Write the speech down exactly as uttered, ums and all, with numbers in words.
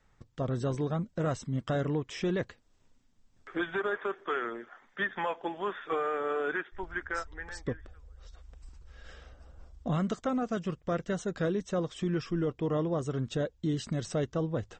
Тары жазылган расмий кайрылуу түшө элек. Өздөрү айтып атпайбы? Биз макулбуз, республика менен. Андыктан Ата журт партиясы коалициялык сүйлөшүүлөр тууралуу азырынча эч нерсе айта албайт.